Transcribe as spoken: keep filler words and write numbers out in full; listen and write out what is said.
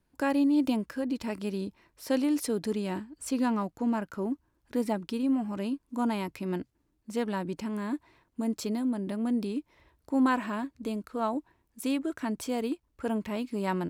पुकारीनि देंखो दिथागिरि सलिल चौधुरीया सिगाङाव कुमारखौ रोजाबगिरि महरै गनायाखैमोन, जेब्ला बिथाङा मोनथिनो मोनदोंमोन दि कुमारहा देंखोआव जेबो खान्थियारि फोरोंथाय गैयामोन।